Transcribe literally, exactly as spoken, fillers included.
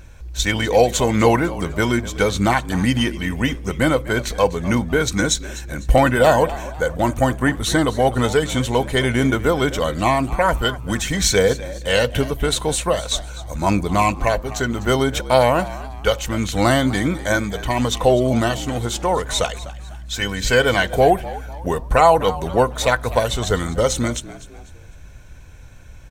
Seeley also noted the village does not immediately reap the benefits of a new business and pointed out that one point three percent of organizations located in the village are nonprofit, which he said add to the fiscal stress. Among the nonprofits in the village are Dutchman's Landing and the Thomas Cole National Historic Site. Seeley said, and I quote, "We're proud of the work, sacrifices, and investments